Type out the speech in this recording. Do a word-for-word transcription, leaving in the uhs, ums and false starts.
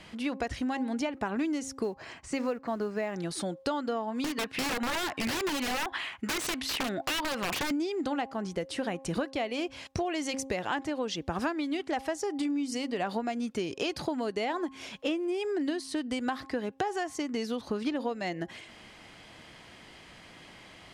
Dû au patrimoine mondial par l'UNESCO. Ces volcans d'Auvergne sont endormis depuis au moins huit mille ans. Déception en revanche à Nîmes, dont la candidature a été recalée. Pour les experts interrogés par vingt minutes, la façade du musée de la Romanité est trop moderne et Nîmes ne se démarquerait pas assez des autres villes romaines.